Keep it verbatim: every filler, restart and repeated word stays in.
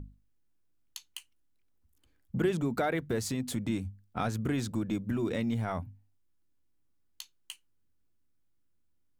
Breeze go carry person today as breeze go dey blow anyhow.